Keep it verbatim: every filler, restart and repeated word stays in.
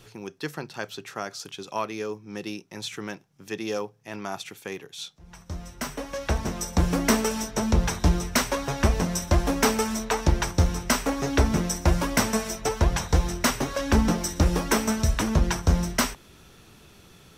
working with different types of tracks such as audio, MIDI, instrument, video, and master faders.